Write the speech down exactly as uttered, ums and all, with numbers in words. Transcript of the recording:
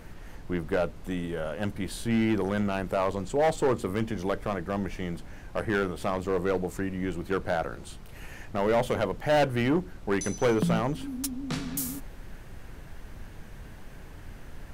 We've got the uh, M P C, the Linn nine thousand, so all sorts of vintage electronic drum machines are here, and the sounds are available for you to use with your patterns. Now we also have a pad view where you can play the sounds.